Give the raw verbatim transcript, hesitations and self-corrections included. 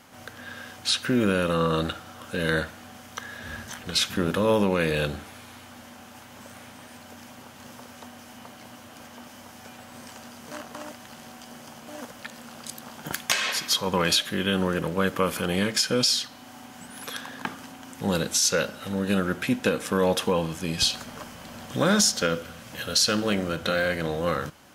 screw that on there. I'm going to screw it all the way in. Once it's all the way screwed in, we're going to wipe off any excess and let it set. And we're going to repeat that for all twelve of these. The last step in assembling the diagonal arm